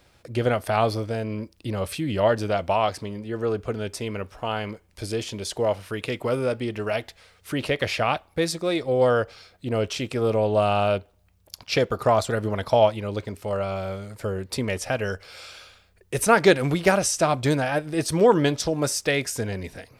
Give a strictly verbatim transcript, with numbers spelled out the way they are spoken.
giving up fouls within, you know, a few yards of that box. I mean, you're really putting the team in a prime position to score off a free kick, whether that be a direct free kick, a shot basically, or, you know, a cheeky little uh, chip or cross, whatever you want to call it, you know, looking for uh, for teammates' header. It's not good, and we got to stop doing that. It's more mental mistakes than anything.